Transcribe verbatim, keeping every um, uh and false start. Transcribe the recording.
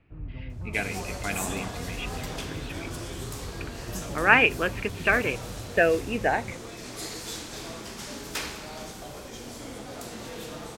You gotta you can find all the information there. It's pretty sweet. All right, let's get started. So, Isaac.